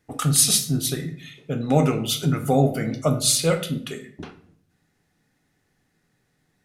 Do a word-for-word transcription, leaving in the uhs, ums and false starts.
or consistency in models involving uncertainty.